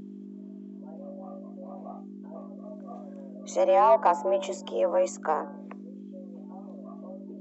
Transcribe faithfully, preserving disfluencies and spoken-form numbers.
сериал космические войска